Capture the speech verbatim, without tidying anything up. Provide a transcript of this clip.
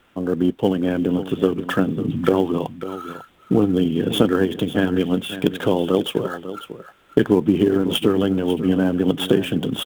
going to be pulling ambulances out of Trenton and Belleville when the uh, Centre Hastings ambulance gets called elsewhere. It will be here in Stirling. There will be an ambulance stationed in